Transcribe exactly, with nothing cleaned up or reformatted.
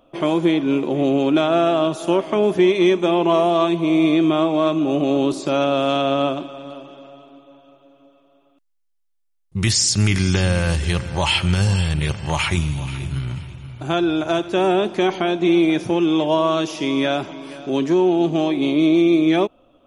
في الأولى صحف إبراهيم وموسى. بسم الله الرحمن الرحيم. هل أتاك حديث الغاشية؟ وجوه يوم